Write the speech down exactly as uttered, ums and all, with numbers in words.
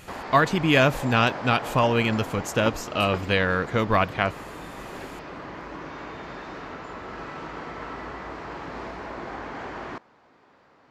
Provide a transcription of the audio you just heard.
R T B F not, not following in the footsteps of their co-broadcast.